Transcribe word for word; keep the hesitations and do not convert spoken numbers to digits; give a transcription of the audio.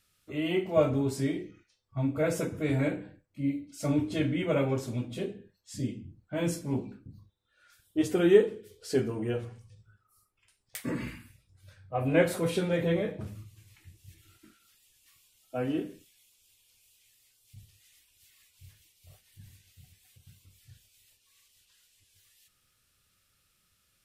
एक व दो से हम कह सकते हैं कि समुच्चय बी बराबर समुच्चय सी, हैंस प्रूव्ड। इस तरह ये सिद्ध हो गया। अब नेक्स्ट क्वेश्चन देखेंगे, आइए।